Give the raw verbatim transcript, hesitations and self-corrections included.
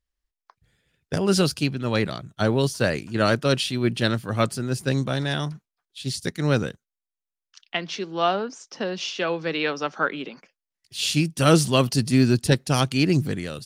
That Lizzo's keeping the weight on. I will say, you know, I thought she would Jennifer Hudson this thing by now. She's sticking with it. And she loves to show videos of her eating. She does love to do the TikTok eating videos.